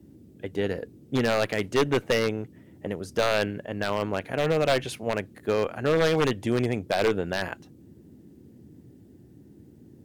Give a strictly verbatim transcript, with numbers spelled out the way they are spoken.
I did it. You know, like I did the thing and it was done. And now I'm like, I don't know that I just want to go. I don't know if I'm going to do anything better than that.